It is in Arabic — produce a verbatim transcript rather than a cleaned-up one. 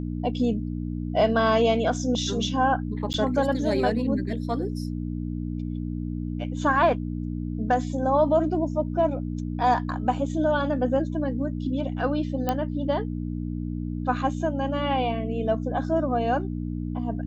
اكيد. آه، ما يعني اصلا مش مش ه... ما مش هفضل فكرتيش ابذل تغيري مجهود. المجال خالص؟ ساعات، بس اللي هو برضو بفكر. آه، بحس اللي هو انا بذلت مجهود كبير قوي في اللي انا فيه ده، فحاسه ان انا يعني لو في الاخر غيرت هبقى